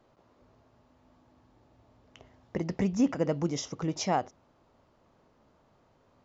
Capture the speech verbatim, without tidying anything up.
предупреди когда будешь выключаться